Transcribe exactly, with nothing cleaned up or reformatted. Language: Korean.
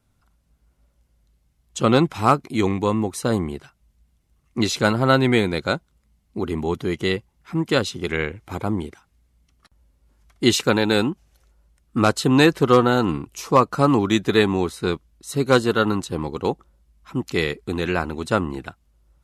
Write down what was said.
저는 박용범 목사입니다. 이 시간 하나님의 은혜가 우리 모두에게 함께 하시기를 바랍니다. 이 시간에는 마침내 드러난 추악한 우리들의 모습 세 가지라는 제목으로 함께 은혜를 나누고자 합니다.